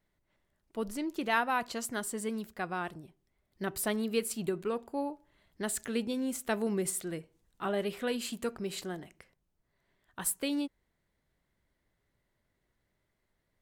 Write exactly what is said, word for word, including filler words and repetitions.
Podzim ti dává čas na sezení v kavárně, na psaní věcí do bloku, na sklidnění stavu mysli, ale rychlejší tok myšlenek. A stejně